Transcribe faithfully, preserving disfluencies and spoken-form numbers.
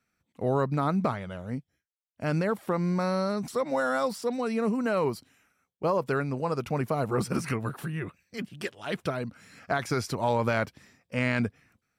or of non-binary, and they're from uh, somewhere else, somewhere, you know, who knows? Well, if they're in the one of the twenty-five, Rosetta's going to work for you. And you get lifetime access to all of that. And